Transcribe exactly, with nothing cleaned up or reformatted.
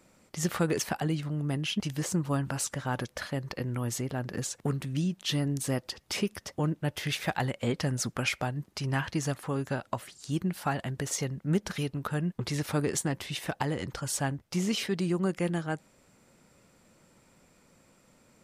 Diese Folge ist für alle jungen Menschen, die wissen wollen, was gerade Trend in Neuseeland ist und wie Gen Z tickt. Und natürlich für alle Eltern super spannend, die nach dieser Folge auf jeden Fall ein bisschen mitreden können. Und diese Folge ist natürlich für alle interessant, die sich für die junge Generation